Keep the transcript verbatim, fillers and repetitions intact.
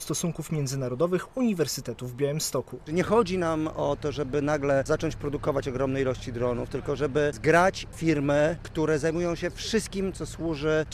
Stosunków Międzynarodowych Uniwersytetu w Białymstoku. Nie chodzi nam o to, żeby nagle zacząć produkować ogromne ilości dronów, tylko żeby zgrać firmy, które zajmują się wszystkim, co służy